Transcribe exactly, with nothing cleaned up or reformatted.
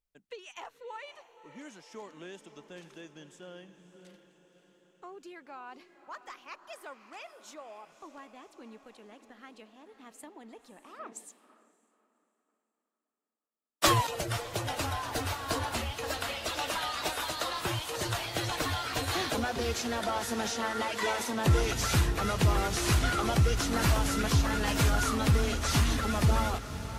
The F-word? Well, here's a short list of the things they've been saying. Oh, dear God. What the heck is a rim job? Oh, why, that's when you put your legs behind your head and have someone lick your ass. I'm a bitch and a boss, I'ma shine like glass, I'm a bitch. I'm a boss, I'm a bitch and a boss, I'ma shine like glass, I'm a bitch. I'm a boss.